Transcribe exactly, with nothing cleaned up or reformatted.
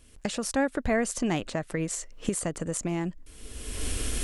"I shall start for Paris tonight, Jeffries," he said to this man.